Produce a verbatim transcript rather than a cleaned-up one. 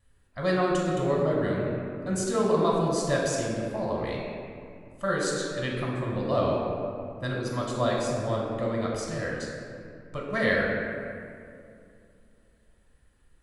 I went on to the door of my room, and still a muffled step seemed to follow me. First, it had come from below, then it was much like someone going upstairs. But where?